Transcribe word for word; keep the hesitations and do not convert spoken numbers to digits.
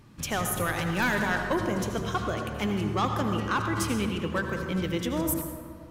Retail store and yard are open to the public, and we welcome the opportunity to work with individuals